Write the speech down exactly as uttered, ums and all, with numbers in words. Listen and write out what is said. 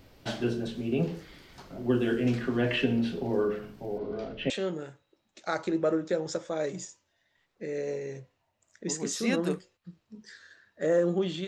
business meeting. Uh, were there any corrections or, or uh, changes? Chama aquele barulho que a onça faz. É... Eu esqueci o nome. É um rugido.